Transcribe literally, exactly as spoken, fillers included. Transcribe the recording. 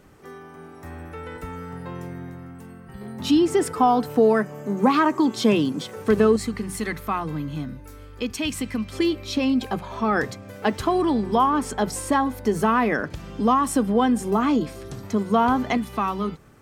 Jesus called for radical change for those who considered following him. It takes a complete change of heart, a total loss of self-desire, loss of one's life to love and follow